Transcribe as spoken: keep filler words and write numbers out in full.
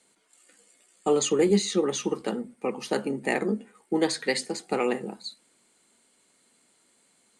A les orelles hi sobresurten, pel costat intern, unes crestes paral·leles.